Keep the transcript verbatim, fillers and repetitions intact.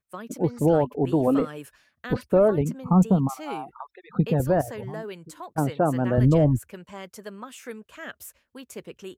och svag och dålig. Och Sterling, han som han ska vi skicka iväg. Kanske använda någon